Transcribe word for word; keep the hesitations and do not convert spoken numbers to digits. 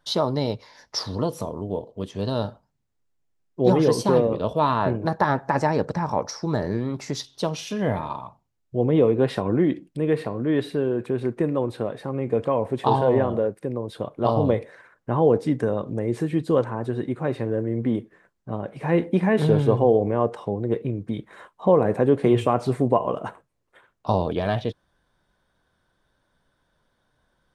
校内除了走路，我觉得要我们有一是下雨的个，话，嗯，那大大家也不太好出门去教室啊。我们有一个小绿，那个小绿是就是电动车，像那个高尔夫球车一样的哦电动车。然后每，哦，然后我记得每一次去坐它就是一块钱人民币。呃，一开一开始的时候嗯我们要投那个硬币，后来它就可以嗯，刷支付宝了。哦，原来是。